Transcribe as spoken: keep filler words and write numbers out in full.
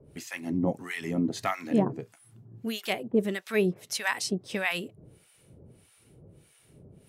everything and not really understand any yeah. of it. We get given a brief to actually curate